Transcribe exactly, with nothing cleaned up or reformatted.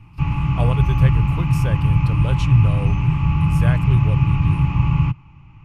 I wanted to take a quick second to let you know exactly what we do.